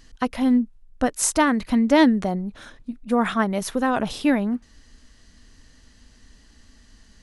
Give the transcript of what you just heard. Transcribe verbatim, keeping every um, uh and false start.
I can but stand condemned then, your highness, without a hearing.